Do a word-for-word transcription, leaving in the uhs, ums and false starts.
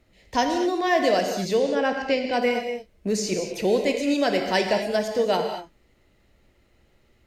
他人の前では非情な楽天家で、むしろ強敵にまで快活な人が、